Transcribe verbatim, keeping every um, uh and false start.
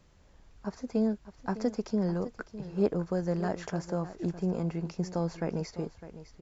After taking, after taking a look, head over the large cluster of eating and drinking stalls right next to it.